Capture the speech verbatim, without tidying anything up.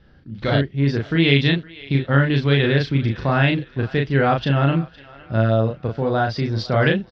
He's a free agent. He earned his way to this. We declined the fifth-year option on him uh, before last season started.